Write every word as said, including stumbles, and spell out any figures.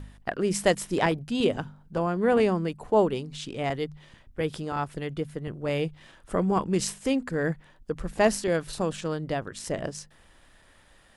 At least that's the idea, though I'm really only quoting," she added, breaking off in a different way, "from what Miss Thinker, the professor of social endeavor, says.